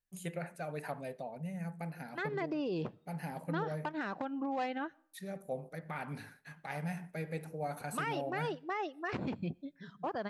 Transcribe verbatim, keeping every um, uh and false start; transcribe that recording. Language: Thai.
คิดว่าจะเอาไปทำอะไรต่อเนี่ยครับปัญหาคนรวยนั่นน่ะดิปัญหาคนรเนาะวยปัญหาคนรวยเนาะเชื่อผมไปปั่นไปไหมไปไปทัวร์คาสิไม่โนไหมไม่ไม่ไม่โอ้แต่ใน